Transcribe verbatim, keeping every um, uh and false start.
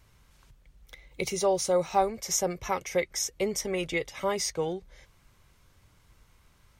It is also home to Saint Patrick's Intermediate High School,